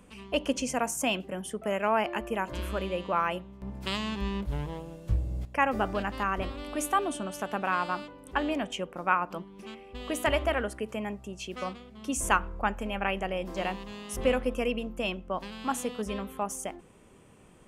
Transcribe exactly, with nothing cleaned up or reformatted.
e che ci sarà sempre un supereroe a tirarti fuori dai guai. Caro Babbo Natale, quest'anno sono stata brava, almeno ci ho provato. Questa lettera l'ho scritta in anticipo, chissà quante ne avrai da leggere. Spero che ti arrivi in tempo, ma se così non fosse,